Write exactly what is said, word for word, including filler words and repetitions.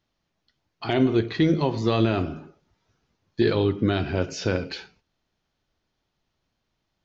"I am the king of Salem," the old man had said.